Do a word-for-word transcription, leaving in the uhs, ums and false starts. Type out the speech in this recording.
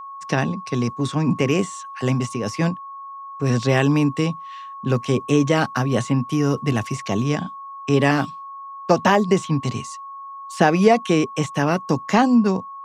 fiscal que le puso interés a la investigación, pues realmente lo que ella había sentido de la fiscalía era total desinterés. Sabía que estaba tocando